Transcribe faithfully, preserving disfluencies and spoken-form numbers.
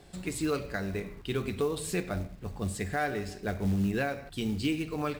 que he sido alcalde, quiero que todos sepan, los concejales, la comunidad, quien llegue como alcalde,